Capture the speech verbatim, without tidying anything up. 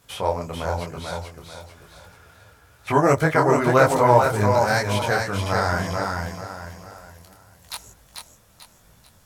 Saul in Damascus. So we're going to pick up where we left off in Acts chapter nine.